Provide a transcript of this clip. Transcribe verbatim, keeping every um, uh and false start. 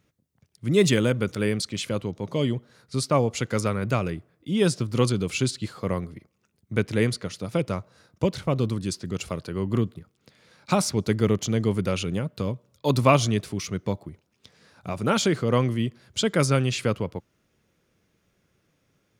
W niedzielę betlejemskie światło pokoju zostało przekazane dalej i jest w drodze do wszystkich chorągwi. Betlejemska sztafeta potrwa do dwudziestego czwartego grudnia. Hasło tegorocznego wydarzenia to odważnie twórzmy pokój. A w naszej chorągwi przekazanie światła pokoju